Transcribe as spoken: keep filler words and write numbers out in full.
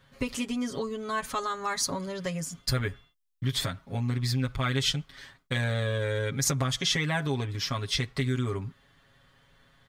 Beklediğiniz oyunlar falan varsa onları da yazın. Tabii. Lütfen. Onları bizimle paylaşın. Ee, mesela başka şeyler de olabilir şu anda. Chat'te görüyorum.